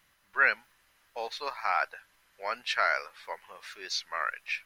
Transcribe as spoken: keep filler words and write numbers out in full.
Brim also had one child from her first marriage.